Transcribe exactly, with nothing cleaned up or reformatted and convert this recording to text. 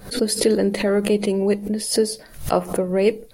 was still interrogating witnesses of the rape